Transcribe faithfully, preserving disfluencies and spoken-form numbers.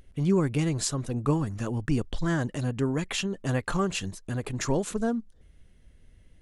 and you are getting something going that will be a plan and a direction and a conscience and a control for them,